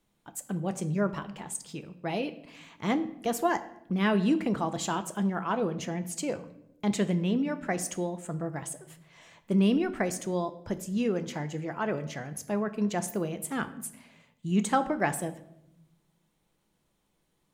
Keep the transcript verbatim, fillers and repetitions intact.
on what's in your podcast queue, right? And guess what? Now you can call the shots on your auto insurance too. Enter the Name Your Price tool from Progressive. The Name Your Price tool puts you in charge of your auto insurance by working just the way it sounds. You tell Progressive,